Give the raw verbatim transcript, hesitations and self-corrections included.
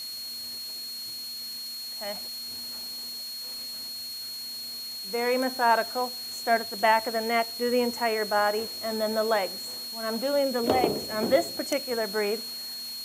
Okay. Very methodical. Start at the back of the neck, do the entire body, and then the legs. When I'm doing the legs on this particular breed,